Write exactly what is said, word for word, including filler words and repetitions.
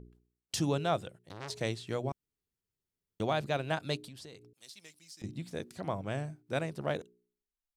to another. In this case, your wife. Your wife got to not make you sick. Man, she make me sick. You can say, come on, man. That ain't the right.